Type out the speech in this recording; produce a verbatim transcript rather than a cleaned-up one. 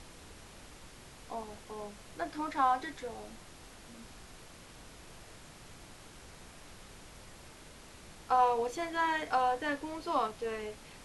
哦哦，那通常这种，呃，我现在呃在工作，对，